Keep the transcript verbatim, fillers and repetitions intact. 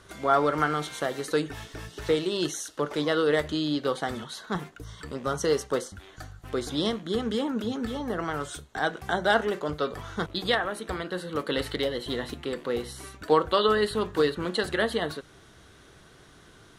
Wow, hermanos, o sea, yo estoy feliz porque ya duré aquí dos años. Entonces, pues, pues bien, bien, bien, bien, bien, hermanos, a, a darle con todo. Y ya, básicamente eso es lo que les quería decir, así que pues, por todo eso, pues, muchas gracias.